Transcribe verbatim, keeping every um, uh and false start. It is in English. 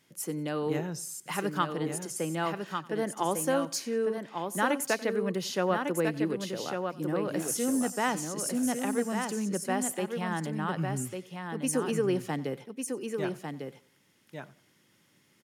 to know, yes, have the confidence know, yes. to say no, have the confidence but then to also no. to but then also not expect to everyone to show up the way you would show, show up. You know, assume the best. You know, assume that everyone's doing the best they can and not the best they can. You'll be so easily offended. You'll be so easily offended. Yeah.